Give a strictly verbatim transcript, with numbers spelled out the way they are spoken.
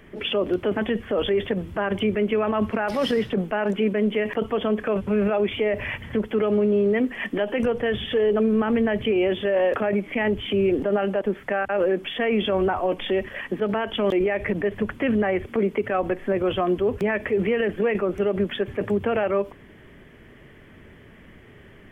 przodu, to znaczy co, że jeszcze bardziej będzie łamał prawo, że jeszcze bardziej będzie podporządkowywał się strukturom unijnym. Dlatego też no, mamy nadzieję, że koalicjanci Donalda Tuska przejrzą na oczy, zobaczą, jak destruktywna jest polityka obecnego rządu, jak wiele złego zrobił przez te półtora roku